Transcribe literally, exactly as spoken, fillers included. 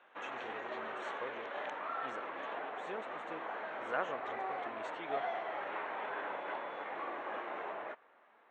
na wschodzie i zachodzie. W związku z tym Zarząd Transportu Miejskiego